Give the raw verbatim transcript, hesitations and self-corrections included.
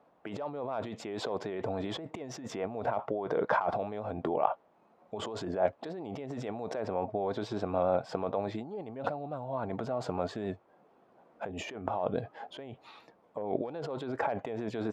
比较没有办法去接受这些东西，所以电视节目它播的卡通没有很多啦。我说实在，就是你电视节目再怎么播，就是什么什么东西，因为你没有看过漫画，你不知道什么是很炫炮的，所以呃，我那时候就是看电视，就是